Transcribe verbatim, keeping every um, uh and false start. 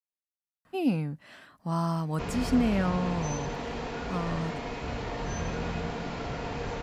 와, 멋지시네요. 어,